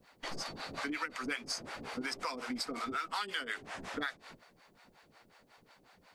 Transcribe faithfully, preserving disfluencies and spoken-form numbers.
and it represents this part of East London. And I know that